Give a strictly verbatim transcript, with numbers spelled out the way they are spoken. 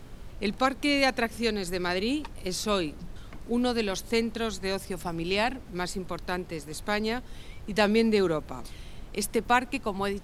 El Parque de Atracciones de Madrid es hoy uno de los centros de ocio familiar más importantes de España y también de Europa. Este parque, como he